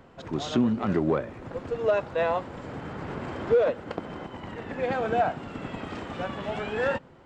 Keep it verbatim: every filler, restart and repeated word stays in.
was soon underway. Look to the left now. Good. Give me a hand with that. Is that from over here?